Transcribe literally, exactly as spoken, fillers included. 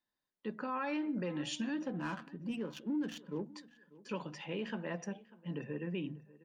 De kaaien binne sneontenacht diels ûnderstrûpt troch it hege wetter en de hurde wyn.